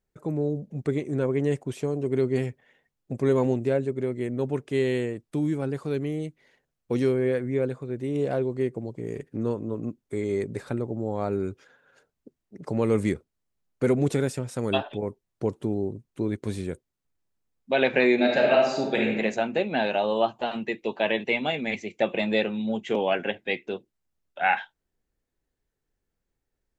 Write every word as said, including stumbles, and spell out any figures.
como un, un peque- una pequeña discusión, yo creo que es un problema mundial, yo creo que no porque tú vivas lejos de mí o yo vi- viva lejos de ti, algo que como que no, no no, eh, dejarlo como al, como al olvido. Pero muchas gracias, Samuel, Vale, por, por tu, tu disposición. vale, Freddy, una charla súper interesante. Me agradó bastante tocar el tema y me hiciste aprender mucho al respecto. Ah,